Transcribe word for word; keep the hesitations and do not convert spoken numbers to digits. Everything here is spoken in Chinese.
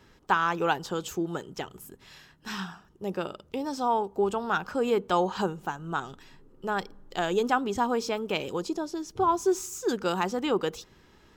搭游览车出门这样子。那那个因为那时候国中嘛，课业都很繁忙，那呃演讲比赛会先给我记得是不知道是四个还是六个题，